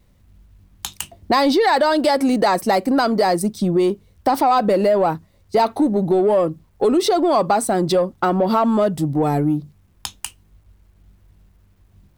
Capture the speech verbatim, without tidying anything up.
Nigeria don get leaders like Nnamdi Azikiwe, Tafawa Balewa, Yakubu Gowon, Olusegun Obasanjo and Muhammadu Buhari.